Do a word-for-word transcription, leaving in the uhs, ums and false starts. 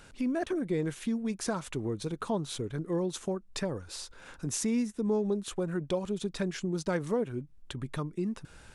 He met her again a few weeks afterwards at a concert in Earlsfort Terrace, and seized the moments when her daughter's attention was diverted to become intimate.